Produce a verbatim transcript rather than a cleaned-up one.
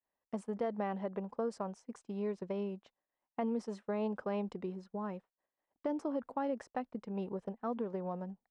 as the dead man had been close on sixty years of age, and Missus Vrain claimed to be his wife, Denzil had quite expected to meet with an elderly woman,